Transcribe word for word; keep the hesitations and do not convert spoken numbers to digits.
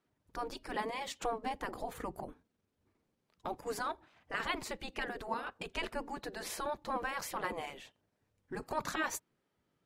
tandis que la neige tombait à gros flocons. En cousant, la reine se piqua le doigt et quelques gouttes de sang tombèrent sur la neige. Le contraste